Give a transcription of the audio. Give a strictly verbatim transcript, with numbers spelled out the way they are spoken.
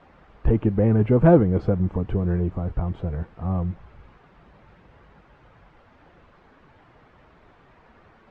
take advantage of having a seven foot, two hundred eighty-five pound center. Um,